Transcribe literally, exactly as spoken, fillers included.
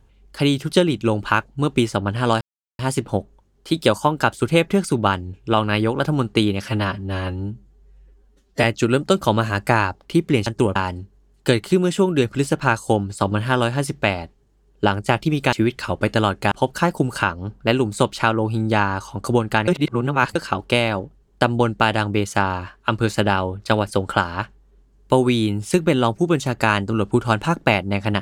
คดีทุจริตโรงพักเมื่อปีสองพันห้าร้อยห้าสิบหกที่เกี่ยวข้องกับสุเทพเทือกสุบรรณรองนายกรัฐมนตรีในขณะนั้นแต่จุดเริ่มต้นของมหากาพย์ที่เปลี่ยนการตรวจการเกิดขึ้นเมื่อช่วงเดือนพฤษภาคมสองพันห้าร้อยห้าสิบแปดหลังจากที่มีการชีวิตเขาไปตลอดการพบค่ายคุมขังและหลุมศพชาวโรฮิงญาของขบวนการดิบรุนนวาเทือกเขาแก้วตำบลปาดังเบซาอำเภอสะเดาจังหวัดสงขลาปวีณซึ่งเป็นรองผู้บัญชาการตำรวจภูธรภาคแปดในขณะ